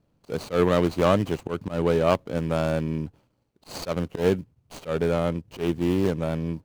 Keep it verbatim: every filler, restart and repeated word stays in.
I started when I was young, just worked my way up, and then seventh grade started on J V, and then